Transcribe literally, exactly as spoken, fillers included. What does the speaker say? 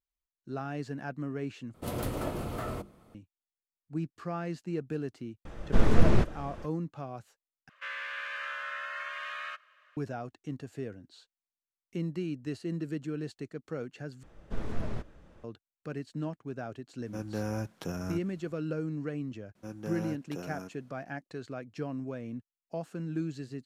lies an admiration for me. We prize the ability to protect our own path without interference. Indeed, this individualistic approach has failed, but it's not without its limits. The image of a lone ranger, brilliantly captured by actors like John Wayne, often loses its